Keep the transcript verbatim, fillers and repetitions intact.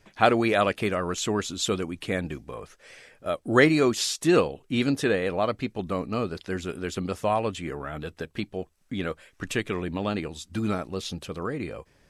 How do we allocate our resources so that we can do both? Uh, radio still, even today, a lot of people don't know that there's a, there's a mythology around it that people, you know, particularly millennials, do not listen to the radio.